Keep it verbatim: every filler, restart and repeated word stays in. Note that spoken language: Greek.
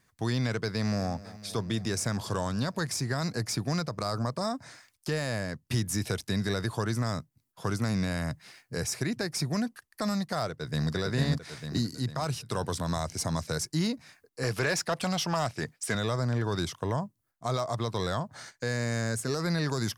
που είναι, ρε παιδί μου, στο μπι ντι ες εμ χρόνια, που εξηγάν, εξηγούν τα πράγματα και πι τζι θερτίν, δηλαδή χωρίς να, χωρίς να είναι αισχρή, τα εξηγούν κανονικά, ρε παιδί μου. Δηλαδή παιδί, παιδί, παιδί, παιδί, υπάρχει παιδί. τρόπος να μάθεις άμα θες. Ή ε, βρες κάποιον να σου μάθει. Στην Ελλάδα είναι λίγο δύσκολο, αλλά απλά το λέω. Ε, στην Ελλάδα είναι λίγο δύσκολο.